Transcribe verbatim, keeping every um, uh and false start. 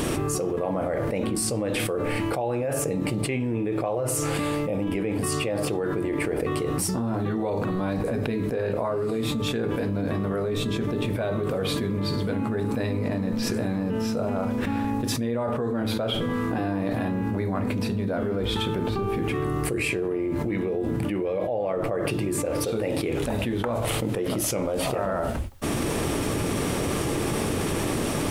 So with all my heart, thank you so much for calling us and continuing to call us and giving us a chance to work with your terrific kids. Uh, you're welcome. I, I think that our relationship and the, and the relationship that you've had with our students has been a great thing, and it's and it's uh, it's made our program special, uh, and we want to continue that relationship into the future. For sure, we, we will do all our part to do so, so, so thank you. Thank you as well. Thank you so much. All right.